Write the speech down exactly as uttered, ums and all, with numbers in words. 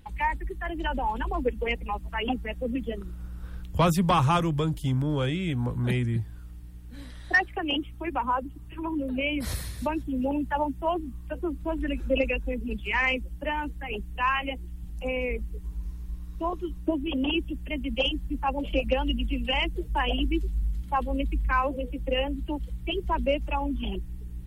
Carta que está virada uma uma vergonha para o nosso país, né, por Rio de Janeiro. Quase barraram o Ban Ki-moon aí, Meire? Praticamente foi barrado, estavam no meio, Ban Ki-moon, estavam todos, todas as delegações mundiais, França, Itália, é, todos os ministros, presidentes que estavam chegando de diversos países, estavam nesse caos, nesse trânsito, sem saber para onde ir.